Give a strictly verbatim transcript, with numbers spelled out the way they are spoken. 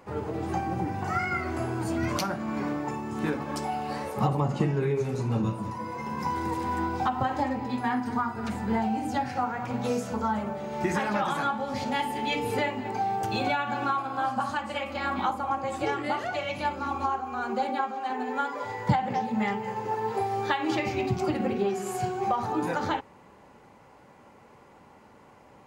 Ahmet kendilerine gözümden bakın. Abba tələbliyim tuğandınız bilen yüz yaşlara kirgeyiz Xudayım. Hacı ana buluş nəsib etsin. İl yardım namından, Bahadır Ekem, Azamat Ekem, Baxter Ekem namlarından, Dənyadım əmindən təbrikliyim. Həmişə şu YouTube kulübür geyiz. Baxımızda